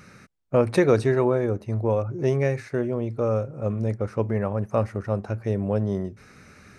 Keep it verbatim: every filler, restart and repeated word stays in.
呃，这个其实我也有听过，应该是用一个，呃，那个手柄，然后你放手上，它可以模拟